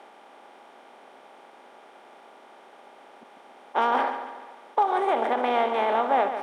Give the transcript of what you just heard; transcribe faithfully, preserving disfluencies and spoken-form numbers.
อ่ะพอมันเห็นคะแนนไงแล้วแบบ